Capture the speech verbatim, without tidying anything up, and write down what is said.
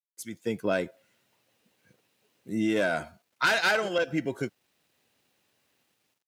makes me think like, yeah, I, I don't let people cook.